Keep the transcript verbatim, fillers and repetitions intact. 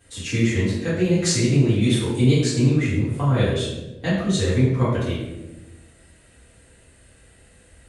Institutions have been exceedingly useful in extinguishing fires and preserving property.